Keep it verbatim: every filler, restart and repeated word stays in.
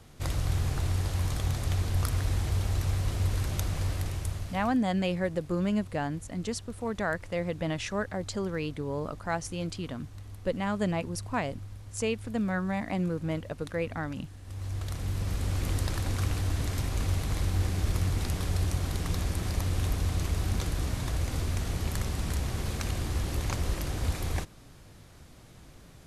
Now and then they heard the booming of guns, and just before dark there had been a short artillery duel across the Antietam, but now the night was quiet, save for the murmur and movement of a great army.